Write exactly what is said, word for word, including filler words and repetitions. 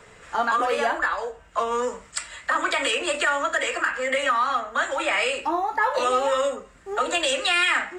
Ờ mặt đuôi không đậu. Ừ. Tao không có trang điểm gì hết trơn á, tao để cái mặt kia đi rồi, mới ngủ dậy. Ồ tao vậy. Ừ. Đừng trang điểm nha.